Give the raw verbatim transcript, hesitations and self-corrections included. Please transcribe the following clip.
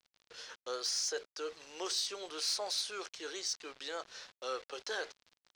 euh, cette motion de censure qui risque bien euh, peut-être